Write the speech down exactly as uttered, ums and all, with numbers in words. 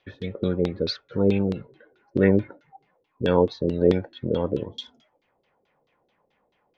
including the spleen, lymph nodes, and lymph nodules.